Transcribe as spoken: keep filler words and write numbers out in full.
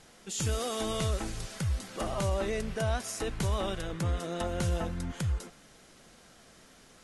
شد با این دست سپارم